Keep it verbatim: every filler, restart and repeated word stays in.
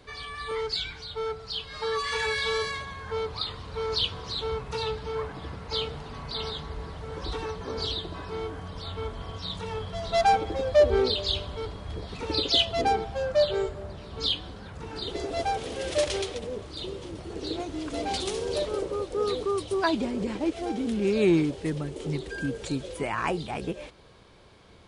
Ai, ai, ai, ai, le pe mă ține ptițițe, ai, ai,